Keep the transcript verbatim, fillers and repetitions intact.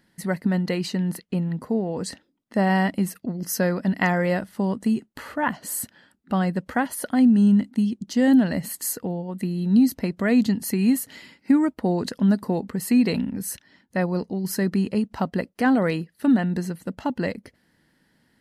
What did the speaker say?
recommendations in court. There is also an area for the press. By the press, I mean the journalists or the newspaper agencies who report on the court proceedings. There will also be a public gallery for members of the public.